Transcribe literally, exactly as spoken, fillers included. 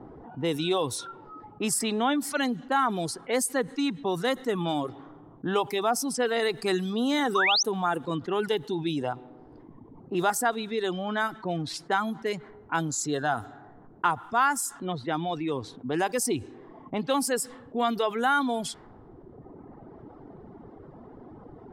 de Dios. Y si no enfrentamos este tipo de temor, lo que va a suceder es que el miedo va a tomar control de tu vida y vas a vivir en una constante ansiedad. A paz nos llamó Dios, ¿verdad que sí? Entonces, cuando hablamos